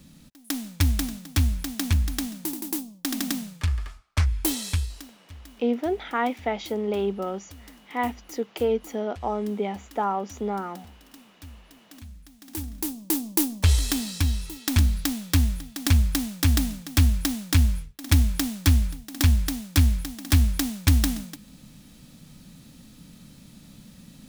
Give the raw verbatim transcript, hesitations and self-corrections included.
Even high fashion labels have to cater on their styles now.